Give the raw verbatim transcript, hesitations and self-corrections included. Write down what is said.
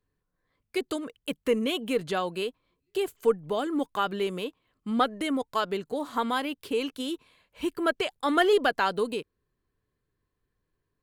کہ تم اتنے گر جاؤ گے کہ فٹ بال مقابلے میں مدِ مقابل کو ہمارے کھیل کی حکمت عملی بتا دو گے۔